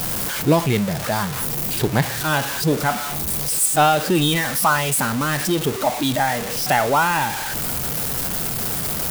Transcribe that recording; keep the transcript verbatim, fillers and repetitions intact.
ลอกเลียนแบบได้ถูกไหมอ่าถูกครับเอ่อคืออย่างนี้ฮะไฟล์สามารถที่จะถูก copy ได้แต่ว่า